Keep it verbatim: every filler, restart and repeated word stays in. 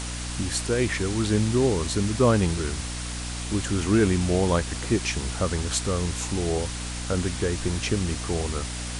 Eustacia was indoors in the dining room, which was really more like a kitchen, having a stone floor and a gaping chimney corner,